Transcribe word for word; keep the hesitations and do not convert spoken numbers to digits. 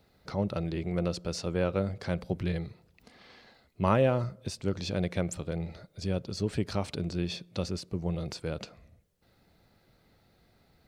Account anlegen, wenn das besser wäre, kein Problem. Maya ist wirklich eine Kämpferin. Sie hat so viel Kraft in sich, das ist bewundernswert.